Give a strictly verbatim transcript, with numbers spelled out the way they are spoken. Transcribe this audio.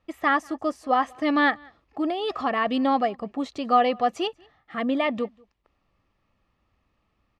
सासूको स्वास्थ्यमा कुनै खराबी नभएको पुष्टि गरेपछि हामीलाई ढुक्